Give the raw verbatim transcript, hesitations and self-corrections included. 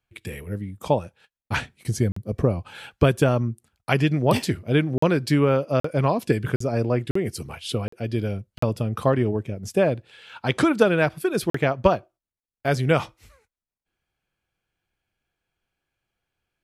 day, whatever you call it. You can see I'm a pro, but um, I didn't want to. I didn't want to do a, a an off day because I like doing it so much. So I, I did a Peloton cardio workout instead. I could have done an Apple Fitness workout, but as you know,